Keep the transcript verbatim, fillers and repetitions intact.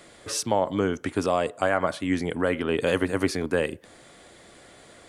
Smart move, because I, I am actually using it regularly every every single day.